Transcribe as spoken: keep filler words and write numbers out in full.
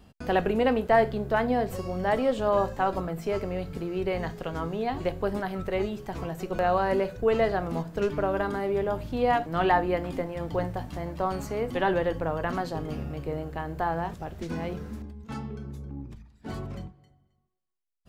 Hasta la primera mitad de quinto año del secundario yo estaba convencida de que me iba a inscribir en astronomía. Después de unas entrevistas con la psicopedagoga de la escuela, ella me mostró el programa de biología. No la había ni tenido en cuenta hasta entonces, pero al ver el programa ya me, me quedé encantada a partir de ahí.